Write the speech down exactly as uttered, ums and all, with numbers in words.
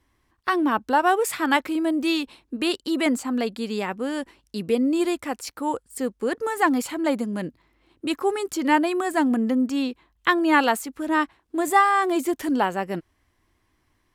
आं माब्लाबाबो सानाखैमोन दि बे इभेन्ट सामलायगिरियाबो इभेन्टनि रैखाथिखौ जोबोद मोजाङै सामलायदोंमोन। बेखौ मिन्थिनानै मोजां मोनदों दि आंनि आलासिफोरा मोजाङै जोथोन लाजागोन।